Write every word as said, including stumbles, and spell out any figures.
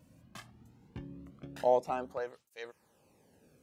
All-time favorite favorite